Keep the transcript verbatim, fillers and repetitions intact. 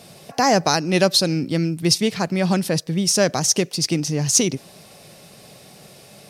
Der er jeg bare netop sådan, jamen hvis vi ikke har et mere håndfast bevis, så er jeg bare skeptisk indtil jeg har set det.